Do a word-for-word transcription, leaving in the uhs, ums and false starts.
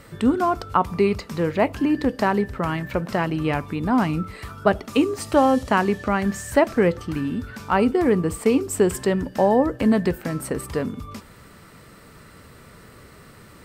Do not update directly to Tally Prime from Tally E R P nine, but install Tally Prime separately, either in the same system or in a different system.